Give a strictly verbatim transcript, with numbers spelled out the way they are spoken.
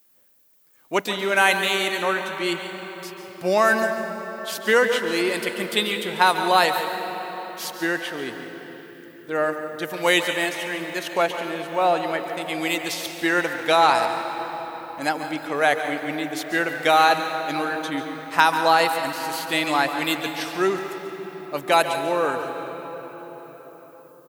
What do you and I need in order to be born spiritually and to continue to have life spiritually? There are different ways of answering this question as well. You might be thinking we need the Spirit of God, and that would be correct. We, we need the Spirit of God in order to have life and sustain life. We need the truth of God's Word.